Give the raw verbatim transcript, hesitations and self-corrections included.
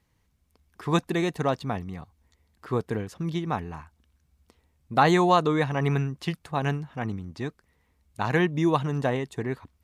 그것들에게 들어하지 말며 그것들을 섬기지 말라. 나 여호와 너의 하나님은 질투하는 하나님인즉 나를 미워하는 자의 죄를 갚